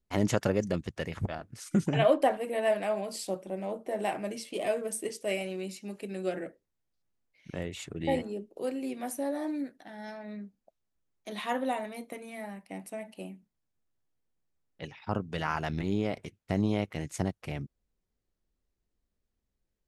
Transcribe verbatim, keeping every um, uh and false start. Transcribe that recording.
يعني انت شاطره جدا في التاريخ فعلا. انا قلت على فكره لا، من اول ما قلت شاطره انا قلت لا ماليش فيه قوي، بس قشطه يعني، ماشي ممكن نجرب. ماشي قولي لي. طيب قولي مثلا، أم، الحرب العالميه التانية كانت سنه كام؟ الحرب العالميه الثانيه كانت سنه كام؟